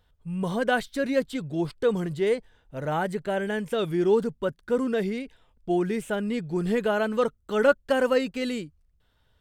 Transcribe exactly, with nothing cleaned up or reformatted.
महदाश्चर्याची गोष्ट म्हणजे राजकारण्यांचा विरोध पत्करूनही पोलिसांनी गुन्हेगारांवर कडक कारवाई केली.